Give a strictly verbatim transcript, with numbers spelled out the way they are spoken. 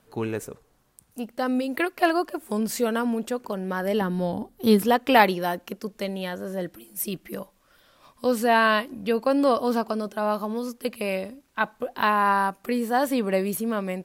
cool eso. Y también creo que algo que funciona mucho con Madel Amó es la claridad que tú tenías desde el principio. O sea, yo cuando, o sea, cuando trabajamos de que a, a prisas y brevísimamente